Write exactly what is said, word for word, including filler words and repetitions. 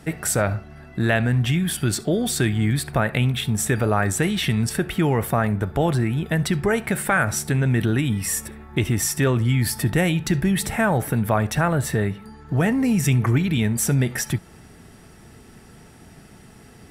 Elixir. Lemon juice was also used by ancient civilizations for purifying the body and to break a fast in the Middle East. It is still used today to boost health and vitality. When these ingredients are mixed together,